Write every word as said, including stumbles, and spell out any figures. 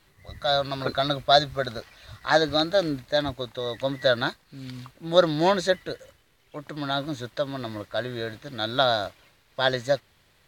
நம்மளுக்கு கண்ணுக்கு பாதிப்படுது. அதுக்கு வந்து இந்த தேனை கொத்து கொம்பு தேனை ஒரு மூணு செட்டு விட்டோம்னாக்கும் சுத்தமாக நம்மளுக்கு கழுவி எடுத்து நல்லா பாலிஷாக